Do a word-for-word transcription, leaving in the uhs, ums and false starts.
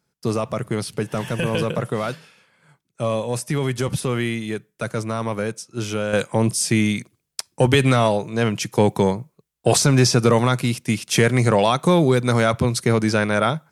to zaparkujem späť tam, kam to mám zaparkovať. O Steveovi Jobsovi je taká známa vec, že on si objednal, neviem či koľko, osemdesiat rovnakých tých čiernych rolákov u jedného japonského dizajnera